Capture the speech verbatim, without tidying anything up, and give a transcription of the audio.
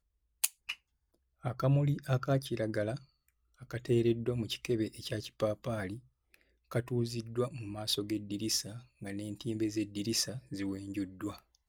Akamuli aka kiragala akateereddwa mu kikebe ekya kipaapaali katuuziddwa mu maaso g'eddirisa nga n'entimbe z'eddirisa ziwenjuddwa.